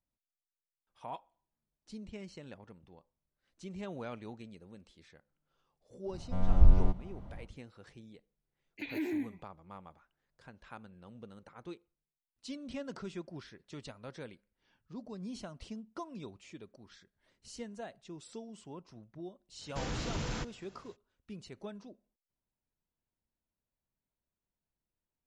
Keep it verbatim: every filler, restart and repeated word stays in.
好，今天先聊这么多。今天我要留给你的问题是：火星上有没有白天和黑夜？快去问爸爸妈妈吧，看他们能不能答对。今天的科学故事就讲到这里。如果你想听更有趣的故事，现在就搜索主播小象科学课，并且关注。